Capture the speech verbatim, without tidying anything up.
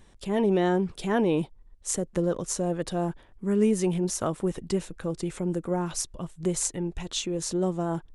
"Can he, man, can he?" said the little servitor, releasing himself with difficulty from the grasp of this impetuous lover.